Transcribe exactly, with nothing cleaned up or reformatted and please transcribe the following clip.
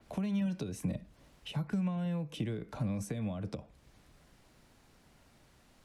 これによるとですね、ひゃくまんえんを切る可能性もあると。